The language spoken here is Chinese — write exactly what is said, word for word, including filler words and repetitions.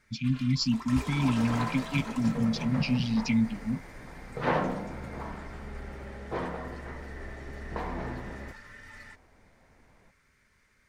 請董事本花利亞的一個共產主義政黨。